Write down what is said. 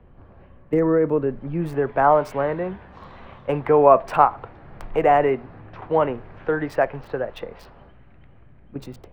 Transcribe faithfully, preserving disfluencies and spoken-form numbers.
they were able to use their balanced landing and go up top. It added twenty, thirty seconds to that chase, which is